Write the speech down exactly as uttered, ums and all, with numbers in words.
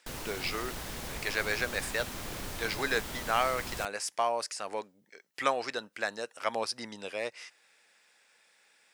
de jeu que j'avais jamais fait. De jouer le mineur qui est dans l'espace, qui s'en va plonger dans une planète, ramasser des minerais.